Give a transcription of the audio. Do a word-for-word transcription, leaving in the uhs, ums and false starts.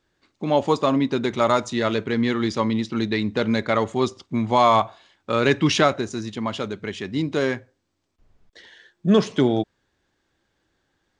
Cum au fost anumite declarații ale premierului sau ministrului de interne care au fost cumva retușate, să zicem așa, de președinte? Nu știu.